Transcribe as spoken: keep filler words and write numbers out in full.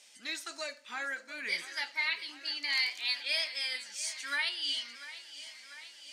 These look like pirate booty. This is a packing peanut, and it is straying